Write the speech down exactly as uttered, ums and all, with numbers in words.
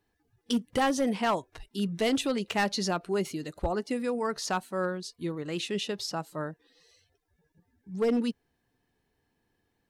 it doesn't help. Eventually catches up with you. The quality of your work suffers. Your relationships suffer. When we